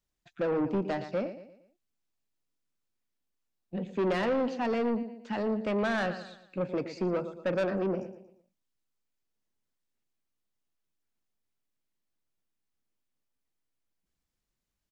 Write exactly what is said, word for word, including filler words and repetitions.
preguntitas, ¿eh? Al final salen, salen temas reflexivos. Perdona, dime.